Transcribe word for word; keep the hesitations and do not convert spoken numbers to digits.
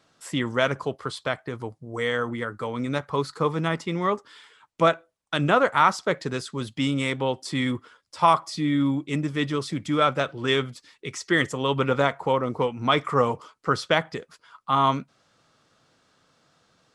theoretical perspective of where we are going in that post-COVID nineteen world. But another aspect to this was being able to talk to individuals who do have that lived experience, a little bit of that quote unquote micro perspective. Um,